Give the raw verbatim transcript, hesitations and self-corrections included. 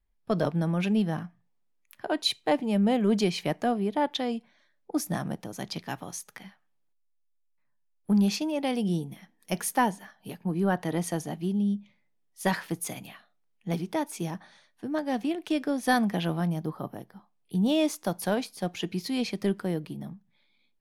podobno możliwa. Choć pewnie my, ludzie światowi, raczej uznamy to za ciekawostkę. Uniesienie religijne, ekstaza, jak mówiła Teresa Zavilli, zachwycenia. Lewitacja wymaga wielkiego zaangażowania duchowego i nie jest to coś, co przypisuje się tylko joginom.